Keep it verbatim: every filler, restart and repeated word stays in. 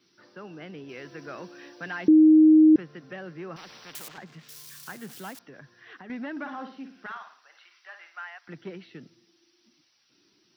So many years ago, when I was at Bellevue Hospital, I just, I disliked her. I remember how she frowned when she studied my application.